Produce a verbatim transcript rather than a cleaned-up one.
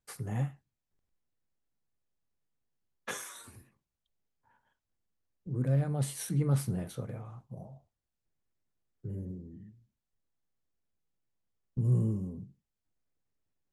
ですね。羨ましすぎますね、それはもう。うん。うん。